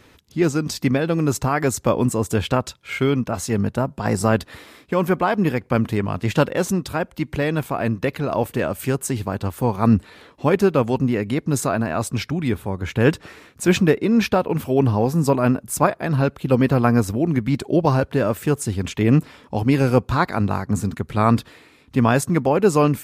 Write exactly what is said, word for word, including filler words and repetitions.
Hier sind die Meldungen des Tages bei uns aus der Stadt. Schön, dass ihr mit dabei seid. Ja, und wir bleiben direkt beim Thema. Die Stadt Essen treibt die Pläne für einen Deckel auf der A vierzig weiter voran. Heute, da wurden die Ergebnisse einer ersten Studie vorgestellt. Zwischen der Innenstadt und Frohnhausen soll ein zweieinhalb Kilometer langes Wohngebiet oberhalb der A vierzig entstehen. Auch mehrere Parkanlagen sind geplant. Die meisten Gebäude sollen